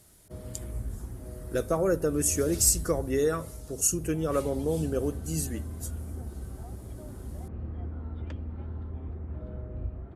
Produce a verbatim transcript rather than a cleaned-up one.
La parole est à Monsieur Alexis Corbière, pour soutenir l'amendement numéro dix-huit.